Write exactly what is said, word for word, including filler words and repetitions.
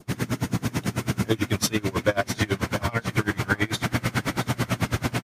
As you can see, we're back to one hundred thirty degrees.